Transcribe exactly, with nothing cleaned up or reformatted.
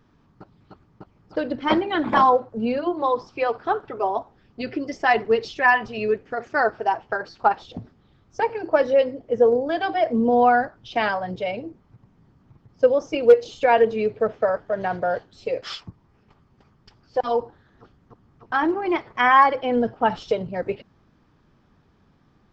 So depending on how you most feel comfortable, you can decide which strategy you would prefer for that first question. Second question is a little bit more challenging. So we'll see which strategy you prefer for number two. So I'm going to add in the question here because